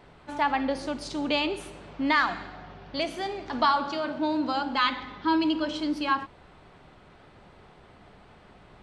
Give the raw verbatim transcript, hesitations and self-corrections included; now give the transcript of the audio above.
must have understood, students. Now listen about your homework, that how many questions you have